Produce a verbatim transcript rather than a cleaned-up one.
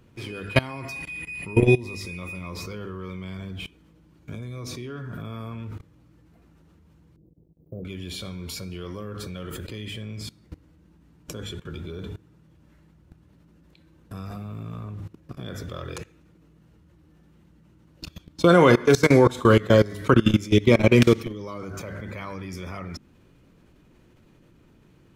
Your account, rules, let's see, nothing else there to really manage. Anything else here? Um, I'll give you some, send your alerts and notifications. It's actually pretty good. Um, I think that's about it. So anyway, this thing works great, guys. It's pretty easy. Again, I didn't go through a lot of the technicalities of how to